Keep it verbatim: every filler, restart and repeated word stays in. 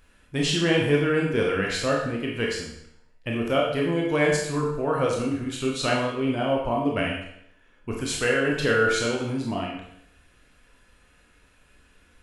Then she ran hither and thither, a stark naked vixen, and without giving a glance to her poor husband, who stood silently now upon the bank, with despair and terror settled in his mind,